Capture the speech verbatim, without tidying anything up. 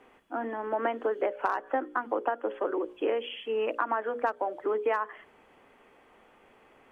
În momentul de față am căutat o soluție și am ajuns la concluzia